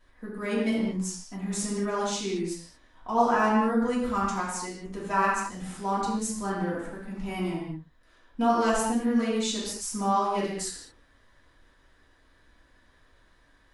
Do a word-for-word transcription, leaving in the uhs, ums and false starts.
her gray mittens, and her Cinderella shoes, all admirably contrasted with the vast and flaunting splendor of her companion, not less than her ladyship's small yet ex